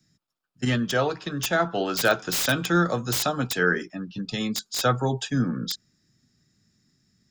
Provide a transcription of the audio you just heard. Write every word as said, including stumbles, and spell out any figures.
The Anglican chapel is at the center of the cemetery and contains several tombs.